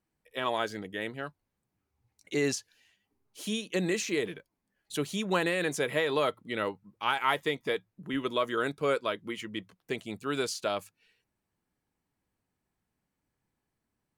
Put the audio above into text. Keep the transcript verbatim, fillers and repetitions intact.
analyzing the game here, is he initiated it. So he went in and said, hey, look, you know, I, I think that we would love your input. Like, we should be thinking through this stuff.